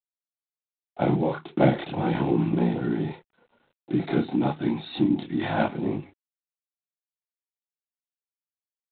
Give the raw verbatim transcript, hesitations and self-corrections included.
I walked back to my home, Mary, because nothing seemed to be happening.